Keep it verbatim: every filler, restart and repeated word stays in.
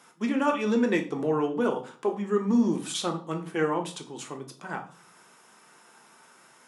We do not eliminate the moral will, but we remove some unfair obstacles from its path.